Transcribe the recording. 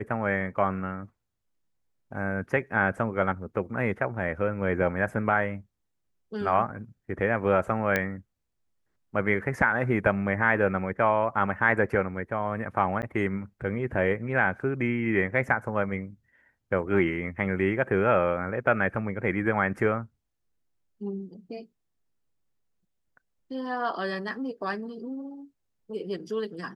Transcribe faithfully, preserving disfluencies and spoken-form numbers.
Thế xong rồi còn uh, check à xong rồi làm thủ tục nữa thì chắc phải hơn mười giờ mới ra sân bay. Ừ. Đó thì thế là vừa. Xong rồi bởi vì khách sạn ấy thì tầm mười hai giờ là mới cho, à mười hai giờ chiều là mới cho nhận phòng ấy, thì tớ nghĩ thấy nghĩ là cứ đi đến khách sạn xong rồi mình kiểu gửi hành lý các thứ ở lễ tân này, xong mình có thể đi ra ngoài ăn trưa. Ừ. Ok. Thế ờ, ở Đà Nẵng thì có những địa điểm du lịch nhỉ?